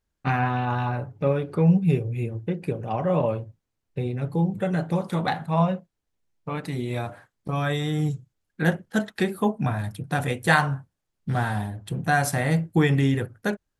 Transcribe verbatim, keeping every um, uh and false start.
À, tôi cũng hiểu hiểu cái kiểu đó rồi, thì nó cũng rất là tốt cho bạn thôi. Tôi thì ờ, tôi rất thích cái khúc mà chúng ta vẽ tranh mà chúng ta sẽ quên đi được tất